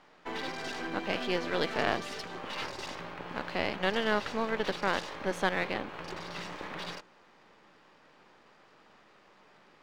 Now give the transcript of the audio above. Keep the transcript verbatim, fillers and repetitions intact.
Okay, he is really fast. Okay, no, no, no, come over to the front, the center again.